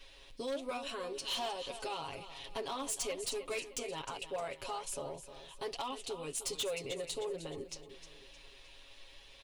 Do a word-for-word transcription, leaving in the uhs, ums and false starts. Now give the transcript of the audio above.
Lord Rohant heard of Guy, and asked him to a great dinner at Warwick Castle, and afterwards to join in a tournament.